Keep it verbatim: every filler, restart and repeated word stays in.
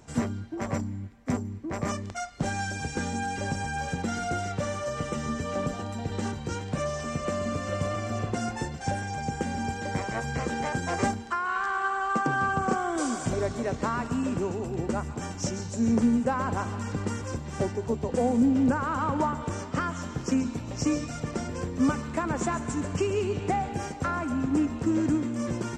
太陽が沈んだら男と女は走し真っ赤なシャツ着て会いに来る